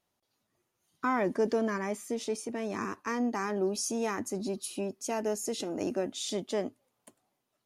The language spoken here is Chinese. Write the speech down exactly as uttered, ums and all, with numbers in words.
阿尔戈多纳莱斯是西班牙安达卢西亚自治区加的斯省的一个市镇。